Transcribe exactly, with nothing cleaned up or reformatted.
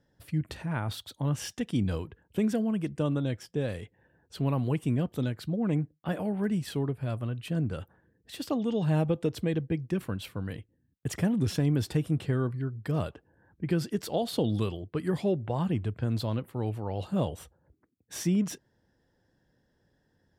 a few tasks on a sticky note, things I want to get done the next day. So when I'm waking up the next morning, I already sort of have an agenda. It's just a little habit that's made a big difference for me. It's kind of the same as taking care of your gut, because it's also little, but your whole body depends on it for overall health. Seeds